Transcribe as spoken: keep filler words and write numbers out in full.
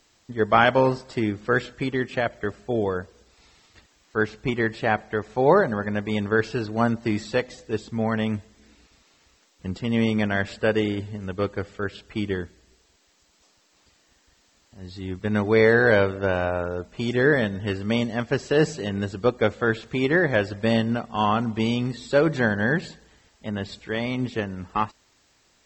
your Bibles to First Peter chapter four. First Peter chapter four, and we're going to be in verses one through six this morning, continuing in our study in the book of First Peter. As you've been aware of uh, Peter, and his main emphasis in this book of First Peter has been on being sojourners in a strange and hostile